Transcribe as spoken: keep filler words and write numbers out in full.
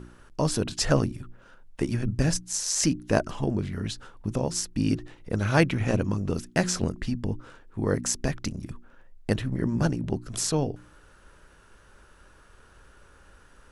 Also to tell you that you had best seek that home of yours with all speed and hide your head among those excellent people who are expecting you and whom your money will console.